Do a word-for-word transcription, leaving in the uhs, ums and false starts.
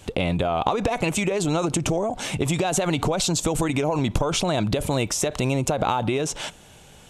And uh, I'll be back in a few days with another tutorial. If you guys have any questions, feel free to get a hold of me personally. I'm definitely accepting any type of ideas.